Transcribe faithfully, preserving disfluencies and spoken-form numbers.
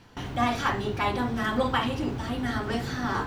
ได้ค่ะมีไกด์ดำน้ำลงไปให้ถึงใต้น้ำเลยค่ะ